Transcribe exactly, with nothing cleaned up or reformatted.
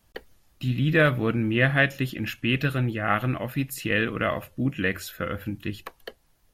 Die Lieder wurden mehrheitlich in späteren Jahren offiziell oder auf Bootlegs veröffentlicht.